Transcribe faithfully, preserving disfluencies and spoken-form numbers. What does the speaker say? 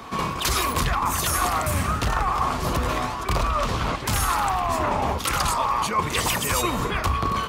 Job yet still.